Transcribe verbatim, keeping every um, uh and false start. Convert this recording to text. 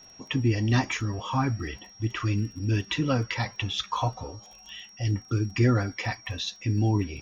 to be a natural hybrid between Myrtillocactus cockle and Bergerocactus emorii.